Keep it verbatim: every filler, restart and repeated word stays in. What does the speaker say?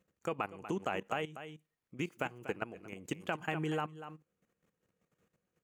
có bằng tú tài Tây, viết văn từ năm một nghìn chín trăm hai mươi lăm.